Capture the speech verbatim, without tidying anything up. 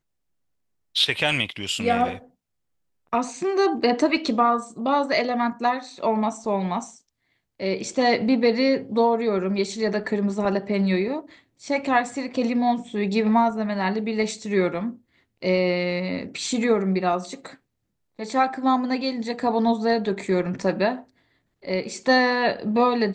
Şeker mi ekliyorsun meyveye? Ya aslında e, tabii ki bazı bazı elementler olmazsa olmaz. E, işte biberi doğruyorum, yeşil ya da kırmızı jalapeño'yu. Şeker, sirke, limon suyu gibi malzemelerle birleştiriyorum. E, pişiriyorum birazcık. Reçel kıvamına gelince kavanozlara döküyorum tabii. E, işte böyle